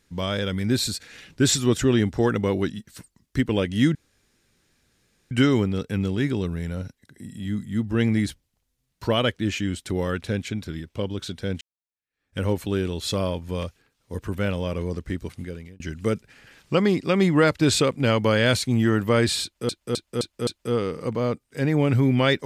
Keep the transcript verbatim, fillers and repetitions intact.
by it. I mean, this is this is what's really important about what you, people like you do in the in the legal arena. You you bring these product issues to our attention, to the public's attention, and hopefully it'll solve uh, or prevent a lot of other people from getting injured. But let me let me wrap this up now by asking your advice uh, uh, uh, uh, about anyone who might